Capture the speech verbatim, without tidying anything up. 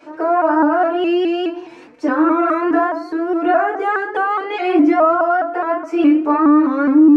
करी चांद सूरज तने जोत छिपाई।